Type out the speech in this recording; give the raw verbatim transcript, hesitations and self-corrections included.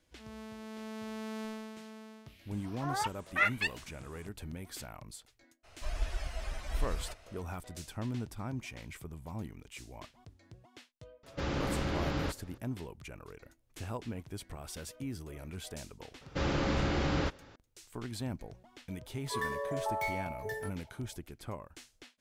When you want to set up the envelope generator to make sounds, first, you'll have to determine the time change for the volume that you want. Let's apply this to the envelope generator to help make this process easily understandable. For example, in the case of an acoustic piano and an acoustic guitar,